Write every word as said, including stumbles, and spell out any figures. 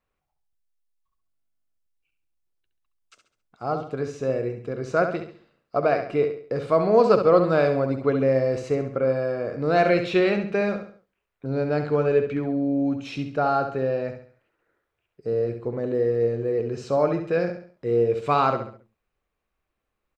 Altre serie interessati, vabbè che è famosa però non è una di quelle sempre, non è recente, non è neanche una delle più citate eh, come le, le- le solite. E Fargo,